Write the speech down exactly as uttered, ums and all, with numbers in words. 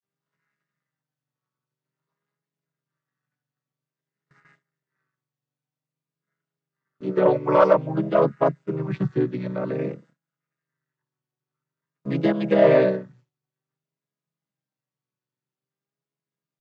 இதை உங்களால முடிஞ்சால் பத்து நிமிஷம் செய்தீங்கன்னாலே மிக மிக